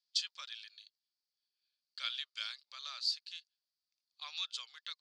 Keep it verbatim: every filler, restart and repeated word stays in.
ବୁଝିପାରିଲିନି। କାଲି ବ୍ୟାଙ୍କ ବାଲା ଆସିକି ଆମ ଜମିଟାକୁ